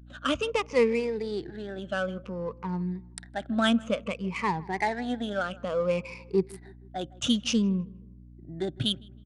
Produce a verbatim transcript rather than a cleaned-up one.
I think that's a really, really valuable um like mindset that you have. Like I really like that where it's like teaching the people